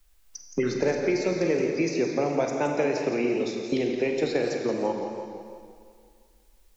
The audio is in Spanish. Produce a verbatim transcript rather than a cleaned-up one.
Los tres pisos del edificio fueron bastante destruidos y el techo se desplomó.